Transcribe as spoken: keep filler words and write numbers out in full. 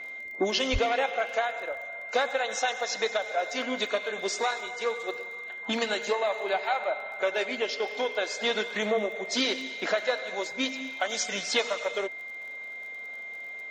И уже не говоря про кафиров. Кафиры, они сами по себе кафиры. А те люди, которые в исламе делают вот именно дела Абу Лахаба, когда видят, что кто-то следует прямому пути и хотят его сбить, они среди тех, которые